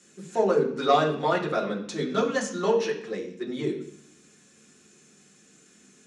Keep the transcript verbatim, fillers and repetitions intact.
followed the line of my development too, no less logically than you.